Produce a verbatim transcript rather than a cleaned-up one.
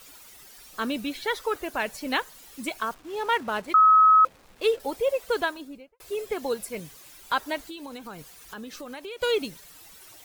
আমি বিশ্বাস করতে পারছি না যে আপনি আমার বাজেট এই অতিরিক্ত দামি হিরেটা কিনতে বলছেন। আপনার কি মনে হয় আমি সোনা দিয়ে তৈরি?